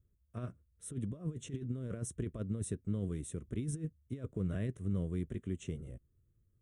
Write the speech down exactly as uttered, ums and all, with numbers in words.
А судьба в очередной раз преподносит новые сюрпризы и окунает в новые приключения.